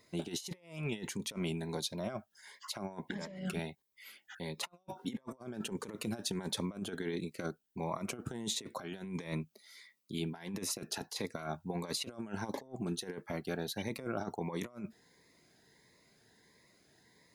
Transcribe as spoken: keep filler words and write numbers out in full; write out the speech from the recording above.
이게 실행에 중점이 있는 거잖아요. 창업이라는 게. 예, 창업이라고 하면 좀 그렇긴 하지만 전반적으로 그러니까 뭐 엔터프리너십 관련된 이 마인드셋 자체가 뭔가 실험을 하고 문제를 발견해서 해결을 하고 뭐 이런